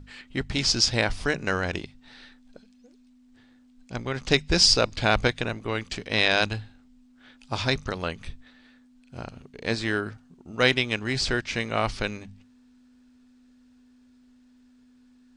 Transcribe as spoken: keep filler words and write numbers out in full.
your piece is half written already. I'm going to take this subtopic and I'm going to add a hyperlink. Uh, as you're writing and researching, often